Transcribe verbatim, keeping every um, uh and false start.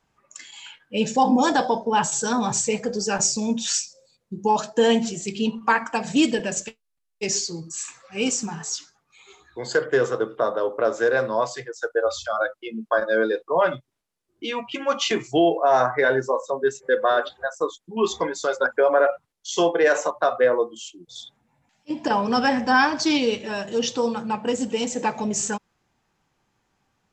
informando a população acerca dos assuntos importantes e que impactam a vida das pessoas. É isso, Márcio? Com certeza, deputada. O prazer é nosso em receber a senhora aqui no painel eletrônico. E o que motivou a realização desse debate nessas duas comissões da Câmara sobre essa tabela do SUS? Então, na verdade, eu estou na presidência da Comissão